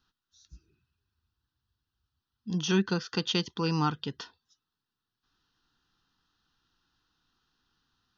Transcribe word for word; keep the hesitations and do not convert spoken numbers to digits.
джой как скачать плеймаркет